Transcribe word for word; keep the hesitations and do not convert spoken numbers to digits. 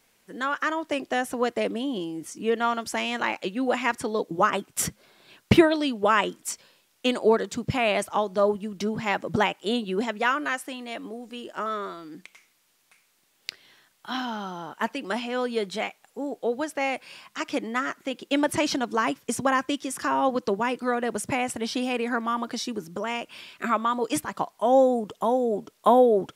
No, I don't think that's what that means. You know what I'm saying? Like, you would have to look white, purely white, in order to pass, although you do have a black in you. Have y'all not seen that movie? Um, uh, I think Mahalia Jack. Ooh, or was that? I could not think. Imitation of Life is what I think it's called, with the white girl that was passing and she hated her mama because she was black. And her mama, it's like an old, old, old,